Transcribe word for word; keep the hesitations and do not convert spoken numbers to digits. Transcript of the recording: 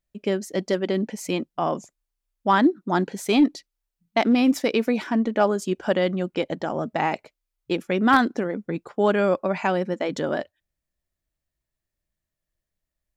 gives a dividend percent of one, one percent. That means for every one hundred dollars you put in, you'll get a dollar back every month or every quarter or however they do it.